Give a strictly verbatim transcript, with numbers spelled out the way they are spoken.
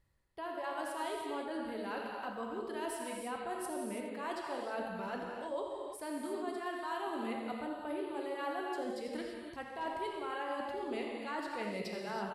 टा व्यावसायिक मॉडल भेलाक आ बहुत रास विज्ञापनसबमे काज करबाक बाद ओ सन दू हजार बारह मे अपन पहिल मलयालम चलचित्र थट्टाथिन मारायथुमे काज कयने छलाह।